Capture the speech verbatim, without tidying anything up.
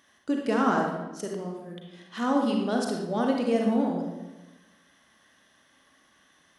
"Good God," said Walford, "how he must have wanted to get home!"